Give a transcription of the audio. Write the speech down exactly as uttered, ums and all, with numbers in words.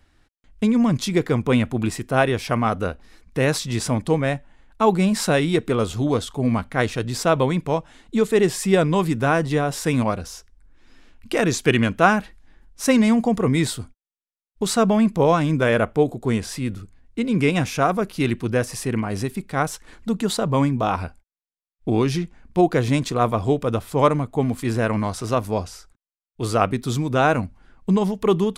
Em uma antiga campanha publicitária chamada Teste de São Tomé, alguém saía pelas ruas com uma caixa de sabão em pó e oferecia a novidade às senhoras. Quer experimentar? Sem nenhum compromisso. O sabão em pó ainda era pouco conhecido e ninguém achava que ele pudesse ser mais eficaz do que o sabão em barra. Hoje, pouca gente lava roupa da forma como fizeram nossas avós. Os hábitos mudaram. O novo produto